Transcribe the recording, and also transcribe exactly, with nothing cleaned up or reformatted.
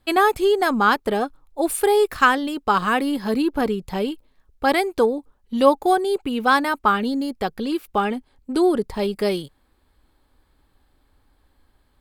તેનાથી ન માત્ર ઉફરૈંખાલની પહાડી હરીભરી થઈ, પરંતુ લોકોની પીવાના પાણીની તકલીફ પણ દૂર થઈ ગઈ.